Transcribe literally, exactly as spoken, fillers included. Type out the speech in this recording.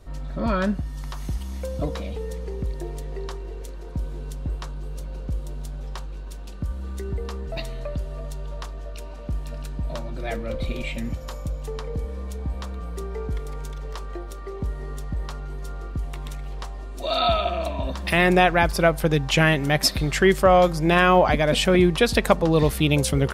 Come on. Okay. Oh, look at that rotation. Whoa! And that wraps it up for the giant Mexican tree frogs. Now I gotta show you just a couple little feedings from the